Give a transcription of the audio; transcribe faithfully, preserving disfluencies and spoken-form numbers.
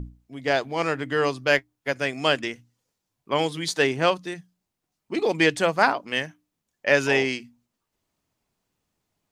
We got one of the girls back, I think, Monday. As long as we stay healthy, we're going to be a tough out, man. As a